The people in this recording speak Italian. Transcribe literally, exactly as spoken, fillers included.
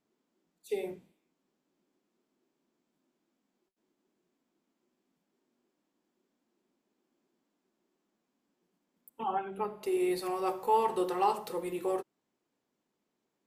Sì. No, infatti sono d'accordo, tra l'altro mi ricordo